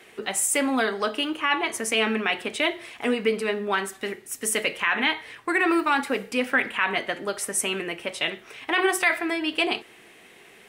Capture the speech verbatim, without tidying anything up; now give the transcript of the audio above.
a similar looking cabinet. So say I'm in my kitchen and we've been doing one spe specific cabinet, we're gonna move on to a different cabinet that looks the same in the kitchen. And I'm gonna start from the beginning.